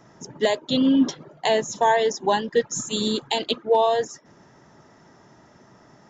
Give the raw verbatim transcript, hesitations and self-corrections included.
It was blackened as far as one could see, and it was